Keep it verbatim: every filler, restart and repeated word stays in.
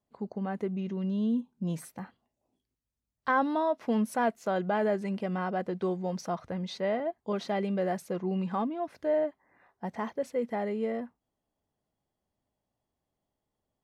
حکومت بیرونی نیستن. اما پانصد سال بعد از اینکه معبد دوم ساخته میشه، اورشلیم به دست رومی ها میفته و تحت سیطره